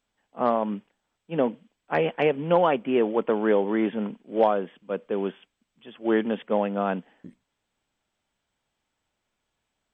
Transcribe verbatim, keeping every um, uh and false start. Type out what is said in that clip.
Um, you know, I, I have no idea what the real reason was, but there was just weirdness going on.